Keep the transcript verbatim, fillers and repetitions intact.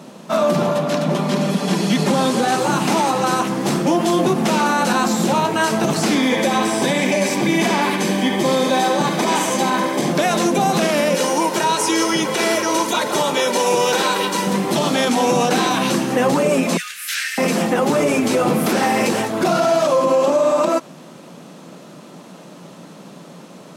E quando ela rola, o mundo para, só na torcida, sem respirar. E quando ela passa pelo goleiro, o Brasil inteiro vai comemorar, comemorar. Now wave your flag, now wave your flag, go!